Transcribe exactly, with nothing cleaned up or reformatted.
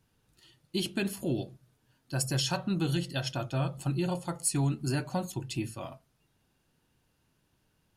Ich bin froh, dass der Schattenberichterstatter von Ihrer Fraktion sehr konstruktiv war.